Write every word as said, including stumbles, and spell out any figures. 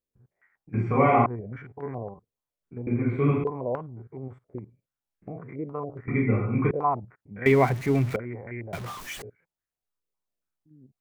للسواقع العادية مش الفورمولا واحد، لأن الدركسيون الفورمولا واحد بيكون مستطيل، ممكن تجيب ده ممكن تجيب ده، ممكن تلعب بأي واحد فيهم في أي أي لعبة مش